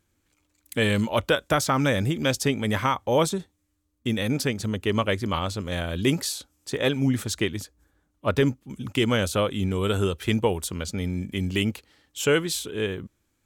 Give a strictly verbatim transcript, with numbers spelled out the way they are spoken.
Øhm, og der, der samler jeg en hel masse ting, men jeg har også en anden ting, som jeg gemmer rigtig meget, som er links til alt muligt forskelligt. Og dem gemmer jeg så i noget, der hedder Pinboard, som er sådan en, en link-service, øh,